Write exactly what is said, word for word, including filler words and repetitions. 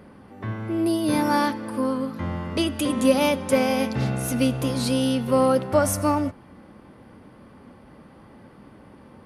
Nije lako biti dijete, sviti život po svom